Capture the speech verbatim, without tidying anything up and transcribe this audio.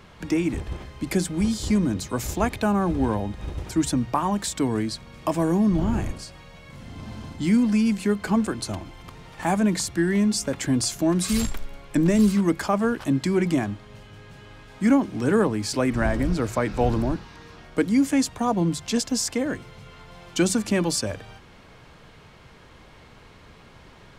dated because we humans reflect on our world through symbolic stories of our own lives. You leave your comfort zone, have an experience that transforms you, and then you recover and do it again. You don't literally slay dragons or fight Voldemort, but you face problems just as scary. Joseph Campbell said,